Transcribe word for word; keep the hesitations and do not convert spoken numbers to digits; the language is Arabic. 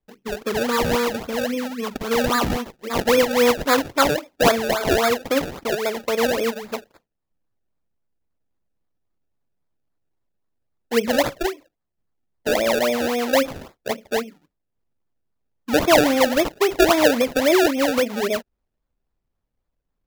لكن هو بيتهيألي المفروض يلعبوا لعبية اللي هي سامسونج ولا واي بيس ولا محتاجين ايه بالظبط؟ مدرستي؟ بس بس بصي المدرستي كده هيلبسوا منه اليوم ده كبيرة